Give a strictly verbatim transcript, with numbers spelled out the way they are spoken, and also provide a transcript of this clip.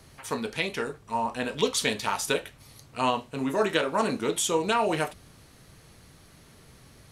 from the painter, uh, and it looks fantastic, um, and we've already got it running good, so now we have to